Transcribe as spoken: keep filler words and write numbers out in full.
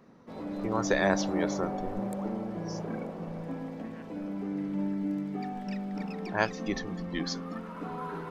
He wants to ask me or something. So I have to get him to do something.